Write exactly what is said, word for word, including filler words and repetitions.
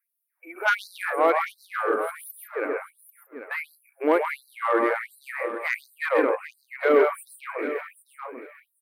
you have your audience, or, you know, you know, they want your audience, and you know, you know,